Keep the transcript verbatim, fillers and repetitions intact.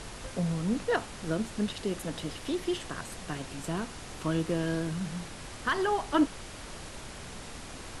Und ja, sonst wünsche ich dir jetzt natürlich viel, viel Spaß bei dieser Folge. Hallo und